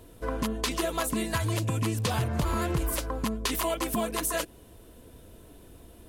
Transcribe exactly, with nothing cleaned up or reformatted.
D J Maslin and you do this bad market. Before, before them sell.